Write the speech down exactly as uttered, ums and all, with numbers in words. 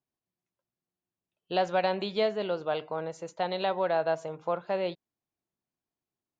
Las barandillas de los balcones están elaboradas en forja de hierro.